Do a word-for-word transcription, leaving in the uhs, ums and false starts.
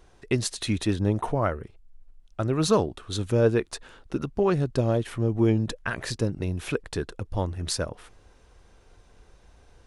instituted an inquiry, and the result was a verdict that the boy had died from a wound accidentally inflicted upon himself.